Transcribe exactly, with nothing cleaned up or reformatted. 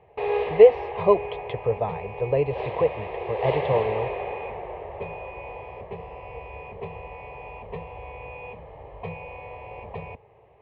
This hoped to provide the latest equipment for editorial,